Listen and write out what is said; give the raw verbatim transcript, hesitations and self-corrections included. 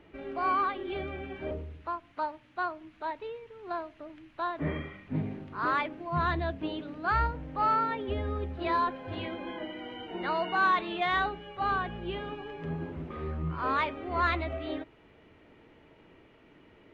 for you. I wanna be loved for you, just you, nobody else but you. I wanna be